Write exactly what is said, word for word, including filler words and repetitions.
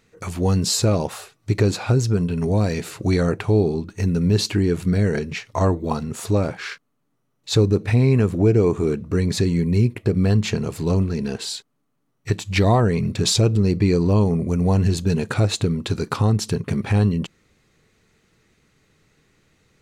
of oneself, because husband and wife, we are told, in the mystery of marriage, are one flesh. So the pain of widowhood brings a unique dimension of loneliness. It's jarring to suddenly be alone when one has been accustomed to the constant companionship.